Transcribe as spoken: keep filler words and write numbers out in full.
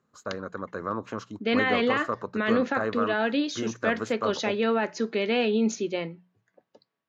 Staje na temat Tajwanu książki. Dena dela, manufaktura hori suspertzeko saio batzuk ere egin ziren.